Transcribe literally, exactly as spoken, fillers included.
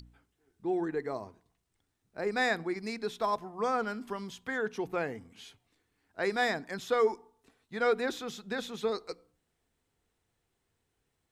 Glory to God. Amen. We need to stop running from spiritual things. Amen. And so, you know, this is this is a